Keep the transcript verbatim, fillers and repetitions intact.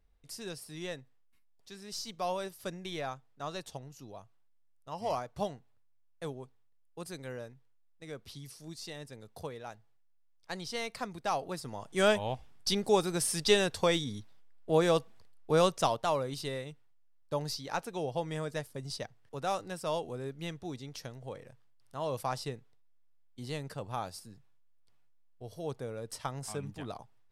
一次的实验，就是细胞会分裂啊，然后再重组啊，然后后来砰，哎、欸、我我整个人那个皮肤现在整个溃烂啊！你现在看不到，为什么？因为经过这个时间的推移，我有我有找到了一些东西啊，这个我后面会再分享。我到那时候我的面部已经全毁了，然后我发现一件很可怕的事，我获得了长生不老。